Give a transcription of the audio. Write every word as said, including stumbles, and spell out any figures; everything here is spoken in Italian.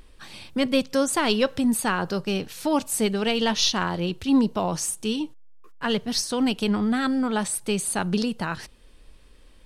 Mi ha detto: sai, io ho pensato che forse dovrei lasciare i primi posti alle persone che non hanno la stessa abilità.